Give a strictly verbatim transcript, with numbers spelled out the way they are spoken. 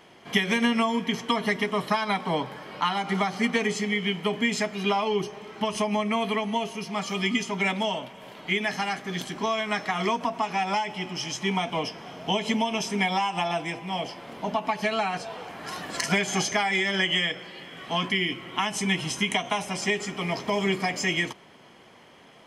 Και δεν εννοούν τη φτώχεια και το θάνατο, αλλά τη βαθύτερη συνειδητοποίηση από τους λαούς πως ο μονόδρομός τους μας οδηγεί στον γκρεμό. Είναι χαρακτηριστικό ένα καλό παπαγαλάκι του συστήματος, όχι μόνο στην Ελλάδα αλλά διεθνώς. Ο Παπαχελάς χθες στο Sky έλεγε ότι αν συνεχιστεί η κατάσταση έτσι τον Οκτώβριο θα εξεγερθεί.